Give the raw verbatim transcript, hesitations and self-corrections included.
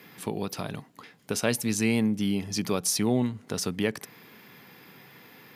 Verurteilung. Das heißt, wir sehen die Situation, das Objekt